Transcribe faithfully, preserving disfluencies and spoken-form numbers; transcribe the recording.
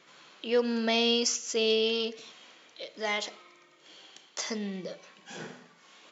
You may see that turned